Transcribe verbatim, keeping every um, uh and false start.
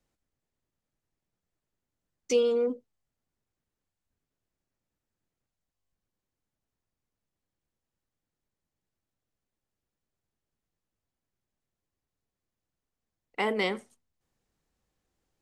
Sim, é, né?